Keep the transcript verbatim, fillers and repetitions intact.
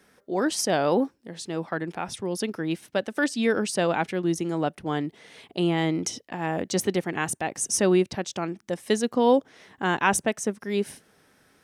or so. There's no hard and fast rules in grief, but the first year or so after losing a loved one, and uh, just the different aspects. So we've touched on the physical uh, aspects of grief,